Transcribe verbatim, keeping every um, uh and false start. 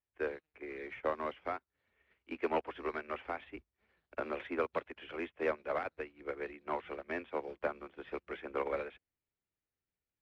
que això no es fa i que molt possiblement no es faci. En el si del Partit Socialista hi ha un debat, hi va haver-hi nous elements al voltant doncs, de si el president del govern ha de ser